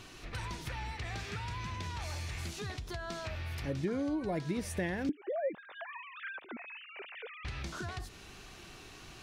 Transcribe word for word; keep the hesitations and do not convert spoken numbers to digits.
I do like this stand.